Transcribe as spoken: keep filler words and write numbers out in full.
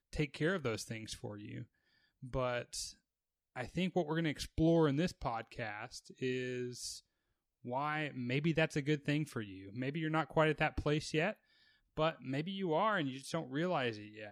take care of those things for you. But I think what we're going to explore in this podcast is why maybe that's a good thing for you. Maybe you're not quite at that place yet, but maybe you are and you just don't realize it yet.